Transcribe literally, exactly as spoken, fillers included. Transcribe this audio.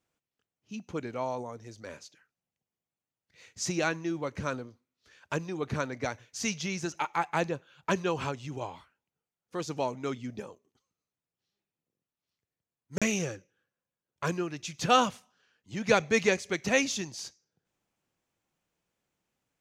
he put it all on his master. See, I knew what kind of, I knew what kind of guy. See, Jesus, I, I, I, I know how you are. First of all, no, you don't. Man, I know that you're tough. You got big expectations.